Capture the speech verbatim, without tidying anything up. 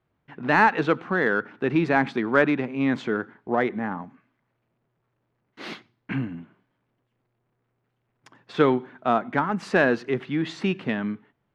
That is a prayer that He's actually ready to answer right now. So uh, God says, if you seek Him,